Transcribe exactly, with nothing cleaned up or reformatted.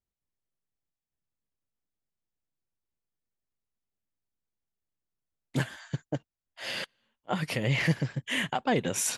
Okay. Ah, beides.